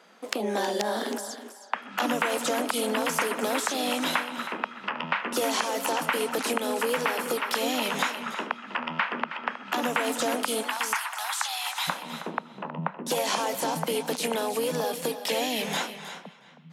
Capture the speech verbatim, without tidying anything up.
in my lungs. I'm a rave junkie, no sleep, no shame. Yeah, hearts off beat, but you know we love the game. I'm a rave junkie, no sleep, no shame. Yeah, hearts off beat, but you know we love the game.